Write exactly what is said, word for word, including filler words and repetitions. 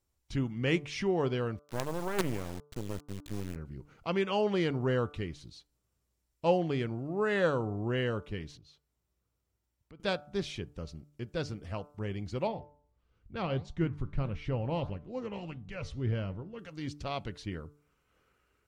to make sure they're in front of the radio to listen to an interview. I mean, only in rare cases. Only in rare, rare cases. But that this shit doesn't, it doesn't help ratings at all. Now, it's good for kind of showing off, like, look at all the guests we have, or look at these topics here.